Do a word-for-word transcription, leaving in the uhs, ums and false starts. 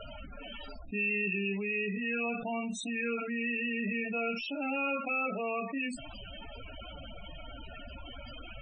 He will conceal me in the shelter of his